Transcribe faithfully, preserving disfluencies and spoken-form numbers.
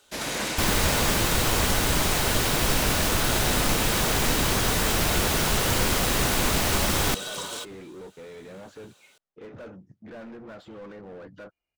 Lo que deberían hacer estas grandes naciones o estas